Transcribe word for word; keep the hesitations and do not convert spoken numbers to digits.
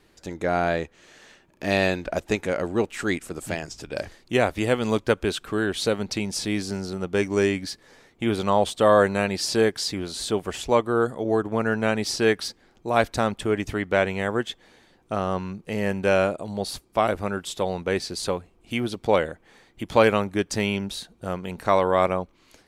guy, and I think a, a real treat for the fans today. Yeah, if you haven't looked up his career, seventeen seasons in the big leagues. He was an all-star in ninety-six. He was a Silver Slugger Award winner in ninety-six, lifetime two eighty-three batting average, um, and uh, almost five hundred stolen bases. So he was a player. He played on good teams um, in Colorado.